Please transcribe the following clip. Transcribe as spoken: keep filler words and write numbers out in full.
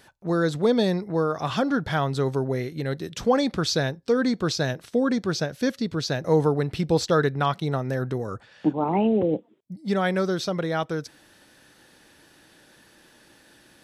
whereas women were one hundred pounds overweight, you know, twenty percent, thirty percent, forty percent, fifty percent over when people started knocking on their door. Right. You know, I know there's somebody out there that's